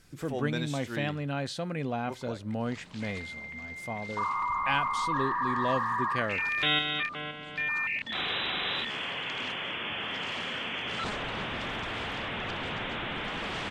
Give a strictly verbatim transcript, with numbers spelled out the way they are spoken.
for bringing ministry. My family and I so many laughs as like. Moish Maisel. My father absolutely loved the character.